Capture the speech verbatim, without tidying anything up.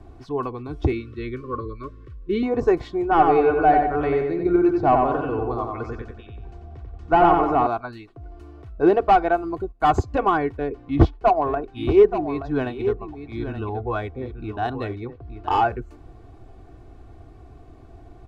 കൊടുക്കുന്നു, change icon കൊടുക്കുന്നു. ഈ ഒരു സെക്ഷനിൽ നിന്ന് അവൈലബിൾ ആയിട്ടുള്ള ഏതെങ്കിലും ഒരു ചവർ ലോഗോ നമ്മൾ സെലക്ട് ചെയ്യും. ഇതാണ് നമ്മൾ സാധാരണ ചെയ്യുന്നത്. ഇതിന് പകരം നമുക്ക് കസ്റ്റം ആയിട്ട് ഇഷ്ടമുള്ള ഏത് ഇമേജ് വേണമെങ്കിലും ഈ ഒരു ലോഗോ ആയിട്ട് ഇടാൻ കഴിയും. ആ ഒരു